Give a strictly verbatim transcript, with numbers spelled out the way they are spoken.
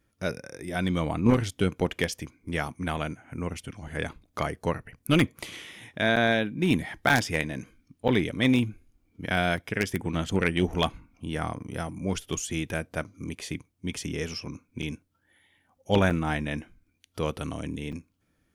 ja nimenomaan nuorisotyön podcasti, ja minä olen nuorisotyön ohjaaja Kai Korpi. No niin, äh, niin, pääsiäinen oli ja meni, äh, kristikunnan suuri juhla, ja, ja muistutus siitä, että miksi, miksi Jeesus on niin olennainen tuota noin, niin,